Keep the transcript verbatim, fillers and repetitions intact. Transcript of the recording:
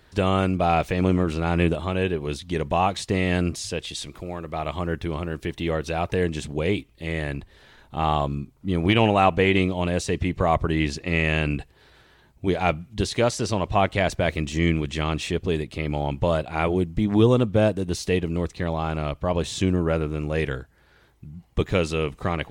done by family members and I knew that hunted. It was get a box stand, set you some corn about one hundred to one hundred fifty yards out there, and just wait. And um, you know, we don't allow baiting on S A P properties, and we I discussed this on a podcast back in June with John Shipley that came on. But I would be willing to bet that the state of North Carolina, probably sooner rather than later, because of chronic